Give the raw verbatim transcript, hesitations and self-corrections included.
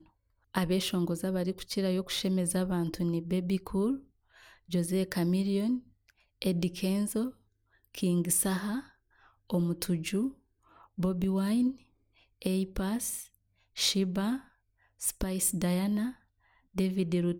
Abeshongozi abarikukirayo kushemeza abantu ni Bebe Cool, Jose Chameleone, Eddy Kenzo, King Saha, Omutuju, Bobi Wine, A-Pass, Shiba, Spice Diana, David Rut